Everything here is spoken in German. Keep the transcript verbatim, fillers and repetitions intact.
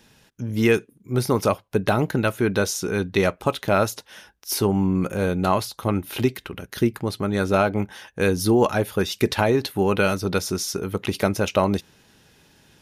wir müssen uns auch bedanken dafür, dass äh, der Podcast zum äh, Nahostkonflikt oder Krieg, muss man ja sagen, äh, so eifrig geteilt wurde. Also das ist wirklich ganz erstaunlich.